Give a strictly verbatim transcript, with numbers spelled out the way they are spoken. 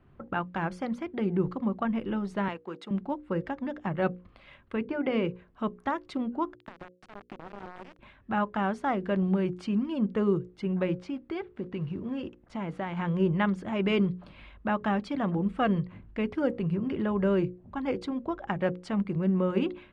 Báo cáo xem xét đầy đủ các mối quan hệ lâu dài của Trung Quốc với các nước Ả Rập. Với tiêu đề Hợp tác Trung Quốc, báo cáo dài gần mười chín nghìn từ, trình bày chi tiết về tình hữu nghị trải dài hàng nghìn năm giữa hai bên. Báo cáo chia làm bốn phần, kế thừa tình hữu nghị lâu đời, quan hệ Trung Quốc-Ả Rập trong kỷ nguyên mới,